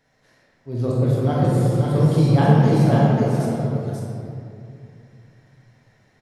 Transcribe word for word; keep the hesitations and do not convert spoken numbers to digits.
Pues los personajes son gigantes, gigantes.